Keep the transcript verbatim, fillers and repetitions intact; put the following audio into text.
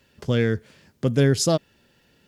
player, but there's some